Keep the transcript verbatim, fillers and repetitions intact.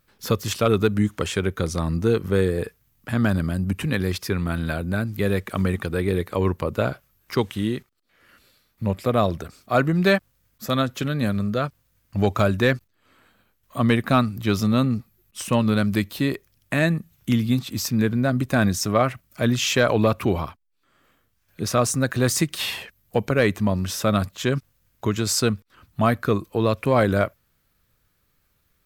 Satışlarda da büyük başarı kazandı ve hemen hemen bütün eleştirmenlerden gerek Amerika'da gerek Avrupa'da çok iyi notlar aldı. Albümde sanatçının yanında vokalde Amerikan cazının son dönemdeki en ilginç isimlerinden bir tanesi var. Alicia Olatuha. Esasında klasik opera eğitimi almış sanatçı. Kocası Michael Olatuha ile